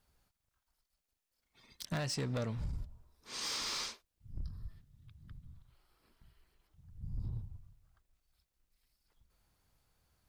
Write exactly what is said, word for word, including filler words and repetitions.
Eh sì, è vero.